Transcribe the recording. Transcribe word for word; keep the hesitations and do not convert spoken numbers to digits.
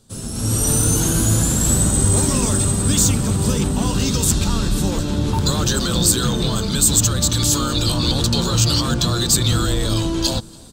Overlord, mission complete. All Eagles accounted for. Roger, Metal Zero One. Missile strikes confirmed on multiple Russian hard targets in your A O. All